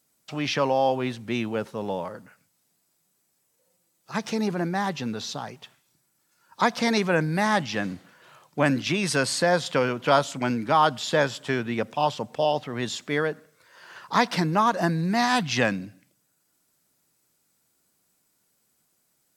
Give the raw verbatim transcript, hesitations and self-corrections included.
we shall always be with the Lord. I can't even imagine the sight. I can't even imagine when Jesus says to us, when God says to the Apostle Paul through his Spirit, I cannot imagine